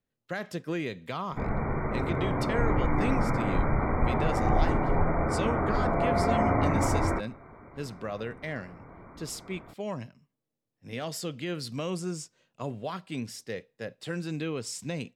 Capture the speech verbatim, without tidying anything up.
practically a god, and can do terrible things to you if he doesn't like you. So God gives him an assistant, his brother Aaron, to speak for him. And he also gives Moses a walking stick that turns into a snake